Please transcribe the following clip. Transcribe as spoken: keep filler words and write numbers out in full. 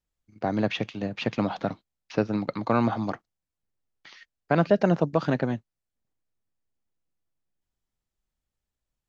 بعملها بشكل بشكل محترم، بالذات المك- المكرونه المحمره. فانا طلعت انا طباخ انا كمان.